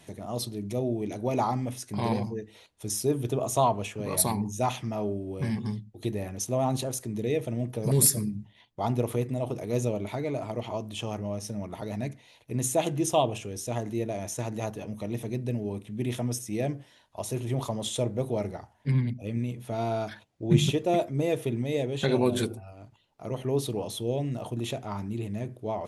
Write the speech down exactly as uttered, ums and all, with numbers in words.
لكن اقصد الجو، الاجواء العامه في اسكندريه اه، في, في الصيف بتبقى صعبه شويه، تبقى يعني من صعبة. الزحمه و... م- وكده يعني. بس لو انا عندي شقه في اسكندريه فانا ممكن م. اروح موسم. مثلا، وعندي رفاهيه ان انا اخد اجازه ولا حاجه، لا هروح اقضي شهر مثلا ولا حاجه هناك. لان الساحل دي صعبه شويه، الساحل دي لا، الساحل دي هتبقى مكلفه جدا وكبيري، خمس ايام، اصرف لي فيهم خمستاشر باكو وارجع. م. فاهمني؟ ف والشتاء مية في المية يا باشا، حاجة بادجت. اروح الاقصر واسوان، اخد لي شقه على النيل هناك واقعد